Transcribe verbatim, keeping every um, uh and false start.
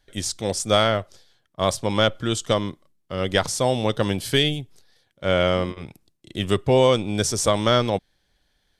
Il se considère en ce moment plus comme un garçon, moins comme une fille. Euh, il ne veut pas nécessairement non